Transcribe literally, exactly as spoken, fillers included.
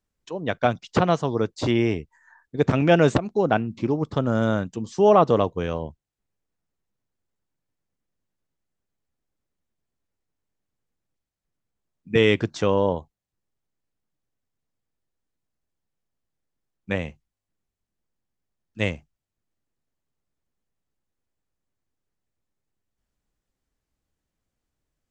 좀 약간 귀찮아서 그렇지. 그 당면을 삶고 난 뒤로부터는 좀 수월하더라고요. 네, 그쵸. 네, 네,